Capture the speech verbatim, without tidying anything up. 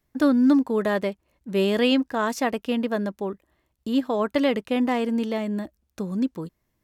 അതൊന്നും കൂടാതെ വേറെയും കാശ് അടക്കേണ്ടി വന്നപ്പോൾ ഈ ഹോട്ടൽ എടുക്കേണ്ടായിരുന്നില്ല എന്ന് തോന്നിപ്പോയി.